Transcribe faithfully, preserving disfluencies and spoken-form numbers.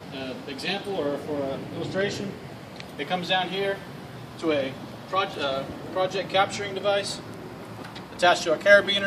uh, example or for an illustration, it comes down here to a proje uh, project capturing device attached to our carabiner.